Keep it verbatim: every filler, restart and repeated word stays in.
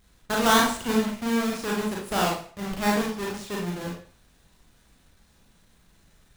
At last came the funeral service itself, and candles were distributed.